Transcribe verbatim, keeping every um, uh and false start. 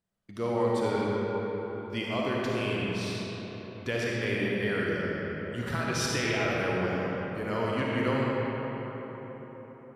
Go on to the other team's designated area. You kind of stay out of their way, you know. You, you don't